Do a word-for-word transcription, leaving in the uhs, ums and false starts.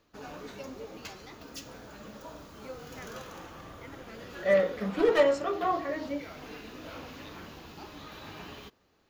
آه، كان في ديناصورات بقى والحاجات دي.